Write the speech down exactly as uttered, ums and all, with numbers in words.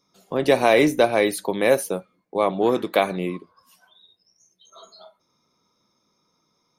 Onde a raiz da raiz começa, o amor do carneiro.